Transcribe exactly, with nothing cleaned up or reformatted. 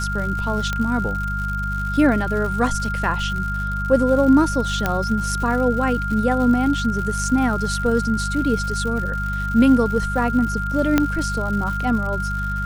jasper and polished marble. Here another of rustic fashion, where the little mussel shells and the spiral white and yellow mansions of the snail disposed in studious disorder, mingled with fragments of glittering crystal and mock emeralds,